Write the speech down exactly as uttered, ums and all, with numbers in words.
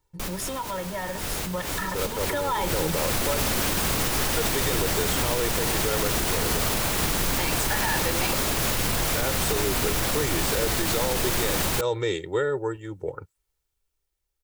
pusing apalagi harus buat artikel lagi. Let's begin with this. Holly, thank you very much for joining us. Thanks for having me. Absolutely. Please, as these all begin, tell me, where were you born?